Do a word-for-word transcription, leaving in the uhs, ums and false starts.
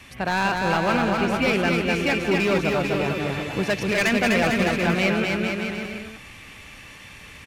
Serà la bona notícia i la notícia curiosa. Us explicarem també el coneixement